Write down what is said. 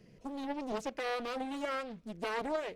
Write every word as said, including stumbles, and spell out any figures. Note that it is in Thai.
พรุ่งนี้มันอยู่สเปนนะรู้หรือยังหยิบยาด้วย